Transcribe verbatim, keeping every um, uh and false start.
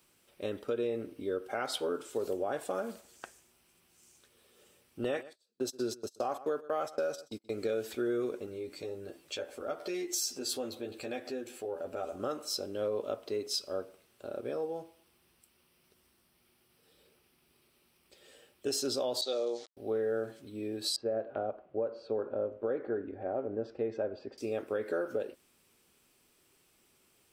and put in your password for the Wi-Fi. Next, this is the software process. You can go through and you can check for updates. This one's been connected for about a month, so no updates are uh, available. This is also where you set up what sort of breaker you have. In this case, I have a sixty amp breaker, but